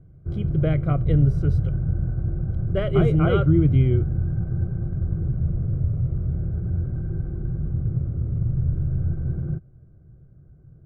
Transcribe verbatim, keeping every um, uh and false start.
keep the bad cop in the system. That is I, not... I agree with you.